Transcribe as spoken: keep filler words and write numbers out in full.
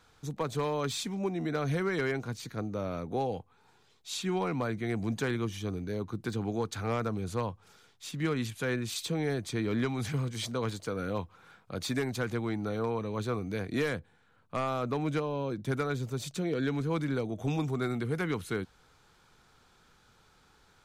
오빠 저 시부모님이랑 해외여행 같이 간다고 시월 말경에 문자 읽어주셨는데요. 그때 저보고 장하다면서 십이월 이십사일 시청에 제 연료문 세워주신다고 하셨잖아요. 아, 진행 잘 되고 있나요? 라고 하셨는데 예, 아 너무 저 대단하셔서 시청에 연료문 세워드리려고 공문 보냈는데 회답이 없어요.